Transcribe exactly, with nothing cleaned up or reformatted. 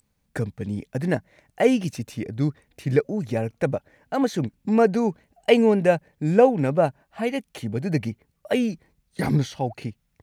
Company ꯑꯗꯨꯅ ꯑꯩꯒꯤ ꯆꯤꯊꯤ ꯑꯗꯨ ꯊꯤꯜꯂꯛꯎ ꯌꯥꯔꯛꯇꯕ ꯑꯃꯁꯨꯡ ꯃꯗꯨ ꯑꯩꯉꯣꯟꯗ ꯂꯧꯅꯕ ꯍꯥꯏꯔꯛꯈꯤꯕꯗꯨꯗꯒꯤ ꯑꯩ ꯌꯥꯝꯅ ꯁꯥꯎꯈꯤ꯫